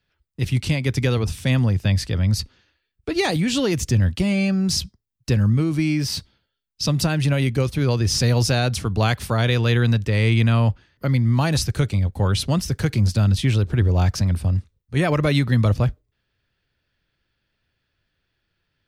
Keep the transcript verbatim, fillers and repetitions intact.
if you can't get together with family Thanksgivings. But yeah, usually it's dinner games, dinner movies. Sometimes, you know, you go through all these sales ads for Black Friday later in the day, you know. I mean, minus the cooking, of course. Once the cooking's done, it's usually pretty relaxing and fun. But yeah, what about you, Green Butterfly?